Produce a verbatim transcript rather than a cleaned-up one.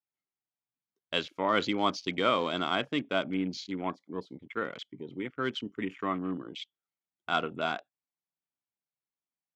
as far as he wants to go, and I think that means he wants Wilson Contreras because we've heard some pretty strong rumors out of that